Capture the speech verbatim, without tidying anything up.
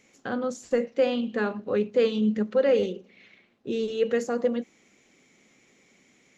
anos setenta, oitenta, por aí. E o pessoal tem muito